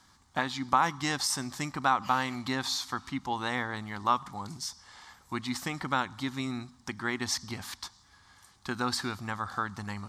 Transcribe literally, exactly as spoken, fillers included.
As you buy gifts and think about buying gifts for people there and your loved ones, would you think about giving the greatest gift to those who have never heard the name of